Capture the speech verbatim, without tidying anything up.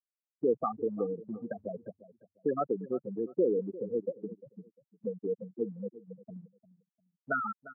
又发生了经济大萧条，所以它等于说很多个人的社会改变，美国很多年的经济上面。那